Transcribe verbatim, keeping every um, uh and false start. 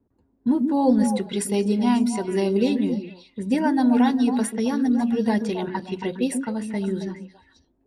Мы полностью присоединяемся к заявлению, сделанному ранее постоянным наблюдателем от Европейского союза.